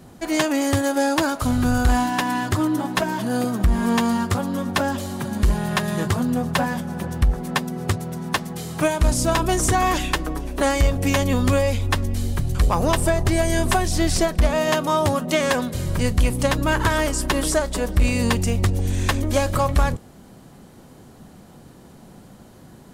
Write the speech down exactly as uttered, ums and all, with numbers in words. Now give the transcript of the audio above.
Grab some inside, now you pay and you pray. One one fifty and you fancy shut them, oh damn. You gifted my eyes with such a beauty. Yeah, come back.